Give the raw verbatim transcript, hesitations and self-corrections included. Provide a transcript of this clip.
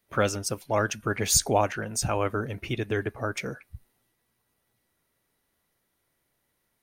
The presence of large British squadrons, however, impeded their departure.